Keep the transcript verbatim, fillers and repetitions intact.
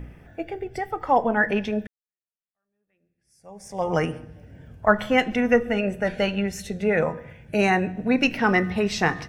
It can be difficult when our aging parents are moving so slowly or can't do the things that they used to do, and we become impatient.